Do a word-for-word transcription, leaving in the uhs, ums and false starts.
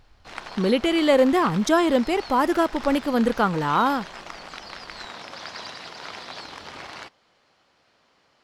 மிலிட்டரில இருந்து அஞ்சாயிரம் பேர் பாதுகாப்பு பணிக்கு வந்திருக்காங்களா?